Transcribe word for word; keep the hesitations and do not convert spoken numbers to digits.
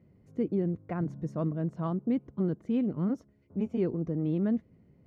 ihren ganz besonderen Sound mit und erzählen uns, wie sie ihr Unternehmen